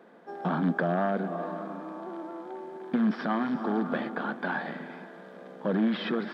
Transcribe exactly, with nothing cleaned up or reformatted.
अहंकार इंसान को बहकाता है और ईश्वर